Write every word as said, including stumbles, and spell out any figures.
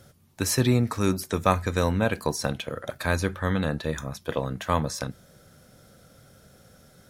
The city includes the Vacaville Medical Center, a Kaiser Permanente hospital and trauma center.